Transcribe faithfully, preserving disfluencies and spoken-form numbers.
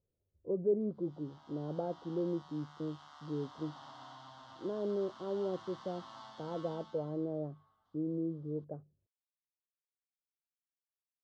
obere ikuku na-agba kilomita ise ga-ekwu. Naanị anwụ ọchịcha ka a ga-atụ anya ya n'ime izu ụka.